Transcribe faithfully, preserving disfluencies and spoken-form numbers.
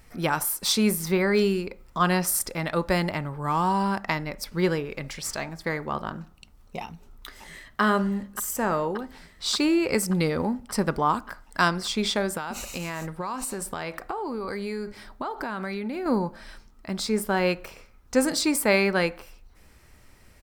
Yes, she's very honest and open and raw, and it's really interesting. It's very well done. Yeah. Um, so she is new to the block. Um, she shows up and Ross is like, oh, are you welcome? Are you new? And she's like, doesn't she say like,